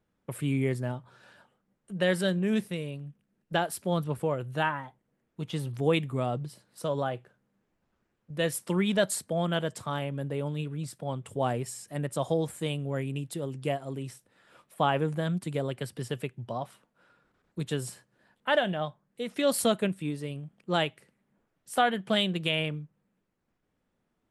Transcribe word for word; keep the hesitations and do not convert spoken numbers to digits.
a few years now. There's a new thing that spawns before that, which is void grubs. So like, there's three that spawn at a time, and they only respawn twice, and it's a whole thing where you need to get at least five of them to get like a specific buff, which is, I don't know. It feels so confusing. Like, started playing the game.